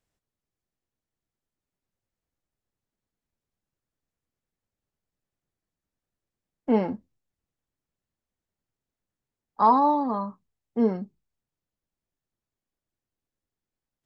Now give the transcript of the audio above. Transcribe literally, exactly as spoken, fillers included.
응. 아, 응.